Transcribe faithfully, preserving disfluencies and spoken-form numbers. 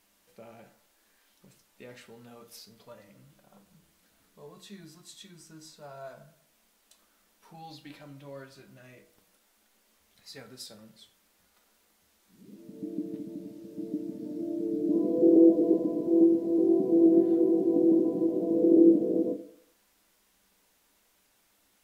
uh, with the actual notes and playing. Um, well, we'll choose. Let's choose this. Uh, Pools Become Doors at Night. See how this sounds.